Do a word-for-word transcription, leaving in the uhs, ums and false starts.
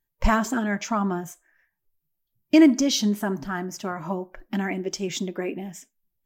pass on our traumas, in addition sometimes to our hope and our invitation to greatness.